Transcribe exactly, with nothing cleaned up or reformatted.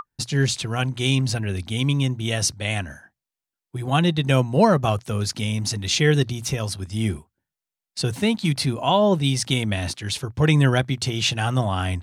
to run games under the Gaming N B S banner. We wanted to know more about those games and to share the details with you. So thank you to all these game masters for putting their reputation on the line